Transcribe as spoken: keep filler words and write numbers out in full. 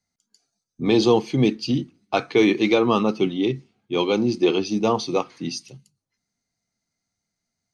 Maison Fumetti accueille également un atelier et organise des résidences d'artistes.